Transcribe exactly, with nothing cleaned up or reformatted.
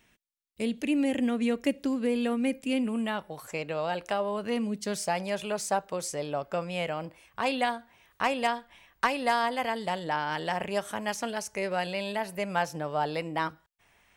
El primer novio que tuve lo metí en un agujero. Al cabo de muchos años los sapos se lo comieron. ¡Ayla! ¡Ayla! ¡Ayla! ¡La, la, la, la! Las riojanas son las que valen, las demás no valen nada.